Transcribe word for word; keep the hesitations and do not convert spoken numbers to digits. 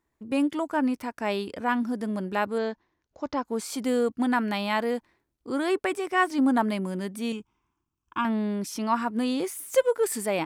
Bank लकारनि थाखाय रां होदोंमोनब्लाबो, खथाखौ सिदोब मोनामनाय आरो ओरैबायदि गाज्रि मोनामनाय मोनो दि आं सिङाव हाबनो इसेबो गोसो जाया!